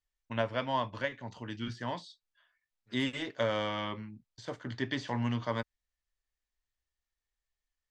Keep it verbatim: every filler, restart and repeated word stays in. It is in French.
on a vraiment un break entre les deux séances. Et euh, sauf que le T P sur le monochromatique,